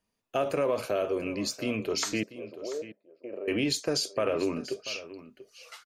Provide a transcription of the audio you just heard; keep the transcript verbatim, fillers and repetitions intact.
Ha trabajado en distintos sitios web y revistas para adultos.